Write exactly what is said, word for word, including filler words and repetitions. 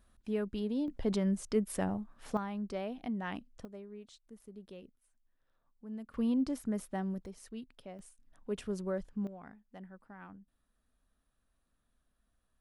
The obedient pigeons did so, flying day and night till they reached the city gates, when the queen dismissed them with a sweet kiss, which was worth more than her crown.